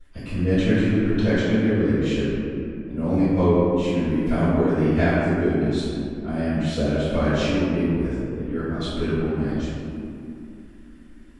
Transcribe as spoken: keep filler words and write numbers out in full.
I commit her to the protection of your ladyship, and only hope, should it be found worthy half the goodness I am satisfied she will meet with at your hospitable mansion.